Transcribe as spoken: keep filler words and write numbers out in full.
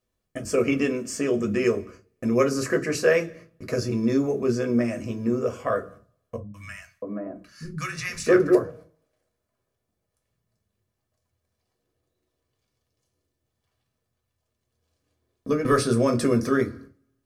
And so he didn't seal the deal. And what does the scripture say? Because he knew what was in man. He knew the heart of man. Of man. Go to James chapter four. Look at verses one, two, and three.